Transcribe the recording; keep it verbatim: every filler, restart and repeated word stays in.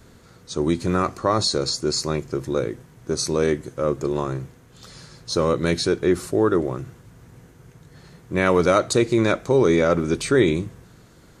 So we cannot process this length of leg, this leg of the line. So it makes it a four to one. Now, without taking that pulley out of the tree,